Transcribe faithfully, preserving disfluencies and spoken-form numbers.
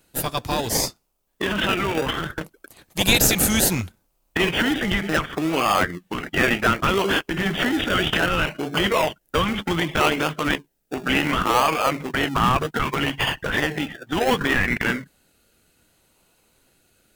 Pfarrer Paus. Ja, hallo. Wie geht's den Füßen? Den Füßen geht's hervorragend, muss ich ehrlich sagen. Also mit den Füßen habe ich keinerlei Probleme. Auch sonst muss ich sagen, dass man Probleme habe, ein Problem habe körperlich. Das hält sich so sehr in Grenzen.